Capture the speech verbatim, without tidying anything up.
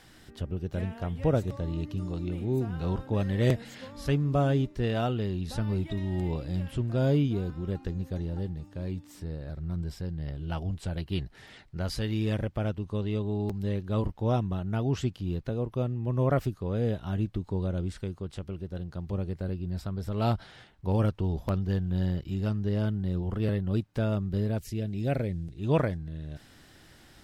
Txapelketaren kanporaketari ekingo diogu, gaurkoan ere zeinbait ale izango ditugu entzungai gure teknikaria den Ekaitz Hernandezen laguntzarekin. Da zeri erreparatuko diogu gaurkoan, ba, nagusiki eta gaurkoan monografiko, eh, arituko gara Bizkaiko txapelketaren kanporaketarekin esan bezala, gogoratu joan den eh, igandean eh, urriaren hogeita bederatzian igarren, igorren, eh,